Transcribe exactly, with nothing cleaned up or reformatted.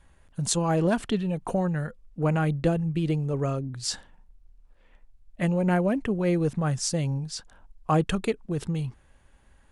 And so I left it in a corner when I'd done beating the rugs. And when I went away with my things, I took it with me.